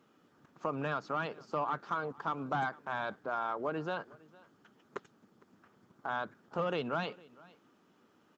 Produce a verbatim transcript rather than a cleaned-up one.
from Nels, right? So I can come back at, uh, what is it? At thirteen, right?